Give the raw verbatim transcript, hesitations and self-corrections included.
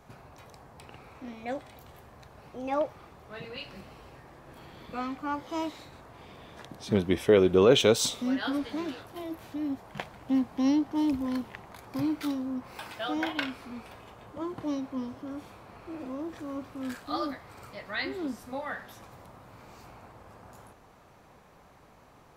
Nope. Nope. What are you eating? Corn cupcake. Seems to be fairly delicious. What else did you eat? Tell Daddy. Oliver, it rhymes with s'mores.